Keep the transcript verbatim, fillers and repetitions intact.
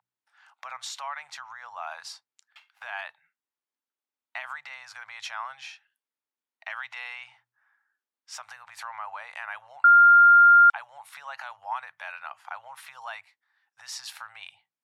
But I'm starting to realize that every day is going to be a challenge. Every day, something will be thrown my way, and I won't I won't feel like I want it bad enough. I won't feel like this is for me.